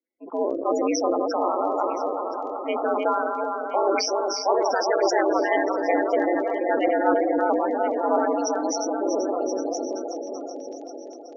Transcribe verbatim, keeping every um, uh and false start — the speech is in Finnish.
tosi isolla osa-alalla. Niin tota, onko tässä joku sellainen, mitä teidän tarvitaan vai